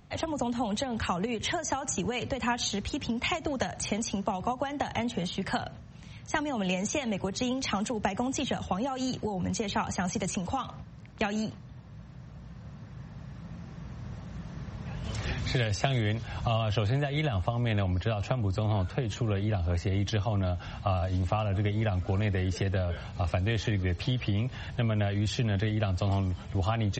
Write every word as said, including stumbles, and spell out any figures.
川普总统正考虑撤销几位对他持批评态度的前情报高官的安全许可。下面我们连线美国之音常驻白宫记者黄耀义，为我们介绍详细的情况。耀义。是的，湘云，呃，首先在伊朗方面呢，我们知道川普总统退出了伊朗核协议之后呢，呃，引发了这个伊朗国内的一些的呃反对势力的批评。那么呢，于是呢，这个伊朗总统鲁哈尼